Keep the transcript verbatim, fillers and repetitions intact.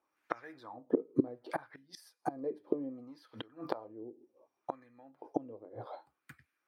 Par exemple, Mike Harris, un ex-premier ministre de l'Ontario, en est membre honoraire.